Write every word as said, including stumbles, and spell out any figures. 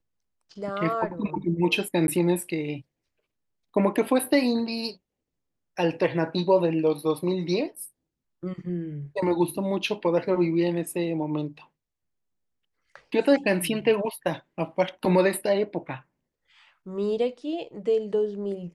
que fue como Claro. que muchas canciones que, como que fue este indie alternativo de los dos mil diez, Ujú. que me gustó mucho poderlo vivir en ese momento. ¿Qué otra canción te Sí. gusta, aparte, como de esta época? Mira que del dos mil